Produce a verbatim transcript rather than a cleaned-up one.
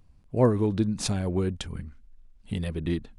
Warrigal didn't say a word to him. He never did.